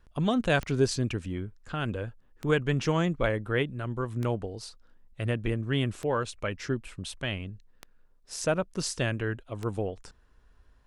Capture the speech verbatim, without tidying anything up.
A month after this interview, Kanda, who had been joined by a great number of nobles and had been reinforced by troops from Spain, set up the standard of revolt.